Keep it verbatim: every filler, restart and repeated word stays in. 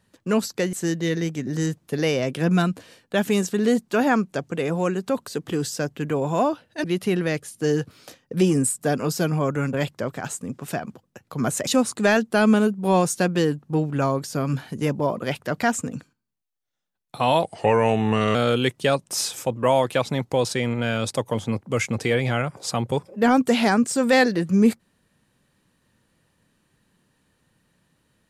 Norska sidor ligger lite lägre, men där finns väl lite att hämta på det hållet också. Plus att du då har en tillväxt i vinsten och sen har du en direktavkastning på fem komma sex. Kioskvältar, men ett bra stabilt bolag som ger bra direktavkastning. Ja, har de uh, lyckats fått bra avkastning på sin uh, Stockholms börsnotering här då, Sampo? Det har inte hänt så väldigt mycket.